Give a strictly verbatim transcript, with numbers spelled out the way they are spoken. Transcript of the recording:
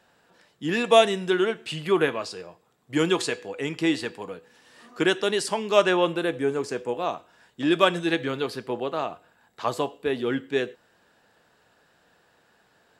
일반인들을 비교를 해봤어요. 면역세포, 엔케이세포를. 그랬더니 성가대원들의 면역세포가 일반인들의 면역세포보다 다섯 배, 열 배